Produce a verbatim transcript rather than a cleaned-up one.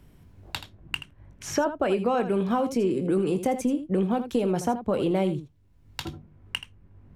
sappo e go'o ɗum hawti ɗum e tati ɗum hokke ma sappo e nayi.